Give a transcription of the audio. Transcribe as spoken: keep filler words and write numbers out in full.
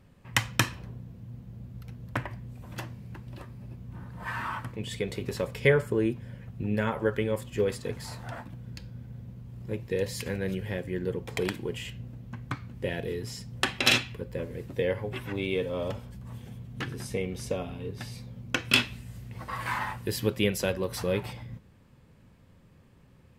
I'm just going to take this off carefully, not ripping off the joysticks, like this, and then you have your little plate, which that is. Put that right there. Hopefully it uh, is the same size. This is what the inside looks like.